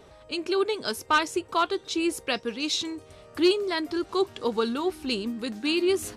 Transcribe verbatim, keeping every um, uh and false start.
including a spicy cottage cheese preparation, green lentil cooked over low flame with various